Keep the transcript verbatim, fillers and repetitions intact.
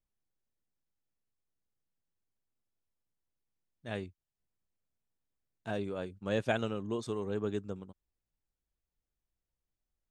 ايوه ايوه ايوه، ما هي فعلا الاقصر قريبه جدا من